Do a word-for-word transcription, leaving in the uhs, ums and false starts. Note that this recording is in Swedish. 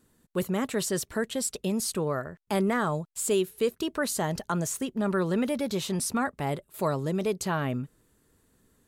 with mattresses purchased in-store. And now, save fifty percent on the Sleep Number limited edition smart bed for a limited time.